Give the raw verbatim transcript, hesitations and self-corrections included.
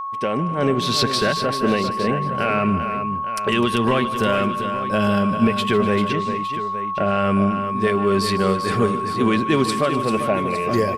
done, and it was a success. That's the main thing. Um, it was a right um, um, mixture of ages. Um, there was, you know, it was, it was it was fun for the family. Yeah.